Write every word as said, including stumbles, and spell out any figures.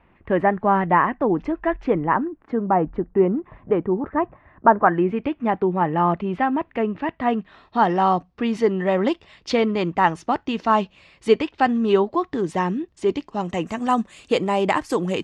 Thời gian qua đã tổ chức các triển lãm, trưng bày trực tuyến để thu hút khách. Ban quản lý di tích nhà tù Hỏa Lò thì ra mắt kênh phát thanh Hỏa Lò Prison Relic trên nền tảng Spotify. Di tích Văn Miếu Quốc Tử Giám, di tích Hoàng Thành Thăng Long hiện nay đã áp dụng hệ